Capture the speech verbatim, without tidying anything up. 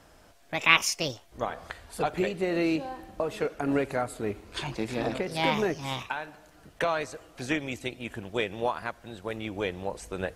Rick Astley. Right. So okay. P. Diddy, Usher and Rick Astley. Kind of, yeah. Okay, it's yeah, good mix. Yeah. And guys, presume you think you can win. What happens when you win? What's the next